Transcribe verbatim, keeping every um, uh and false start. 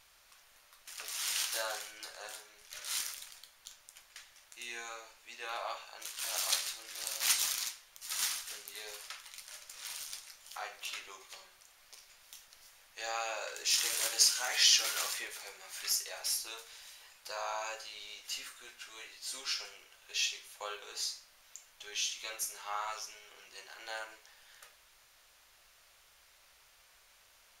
dann ähm, hier wieder an achthundert und hier ein Kilogramm. Ja, ich denke mal, das reicht schon auf jeden Fall mal fürs Erste, da die Tiefkühltruhe so schon richtig voll ist, durch die ganzen Hasen und den anderen